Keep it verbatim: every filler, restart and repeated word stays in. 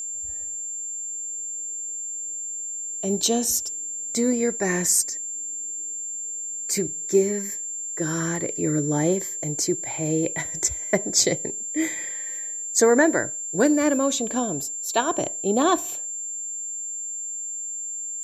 And just do your best to give God your life and to pay attention. So remember, when that emotion comes, stop it. Enough.